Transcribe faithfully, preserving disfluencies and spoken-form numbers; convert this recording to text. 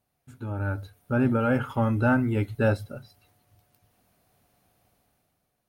حروف دارد ولی برای خواندن یک دست است.